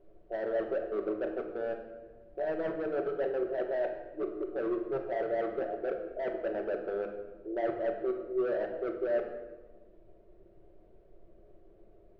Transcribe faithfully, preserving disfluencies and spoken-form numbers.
Firewall को enable कर सकते हैं। फायरवॉल को एनेबल करने के साथ आप इस सर्विस को फायरवॉल के अंदर ऐड करना चाहते हैं, लाइक एक्सेस की है, एक्सेस ऐड